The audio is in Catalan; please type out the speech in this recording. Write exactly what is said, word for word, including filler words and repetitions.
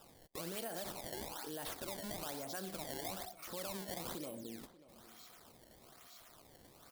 En era de nou, les tres muralles antropològiques foren tres il·lenys.